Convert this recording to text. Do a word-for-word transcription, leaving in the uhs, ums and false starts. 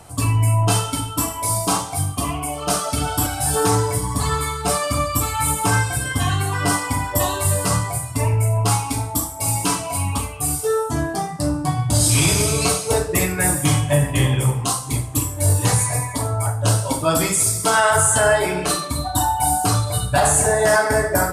Vismasai, that's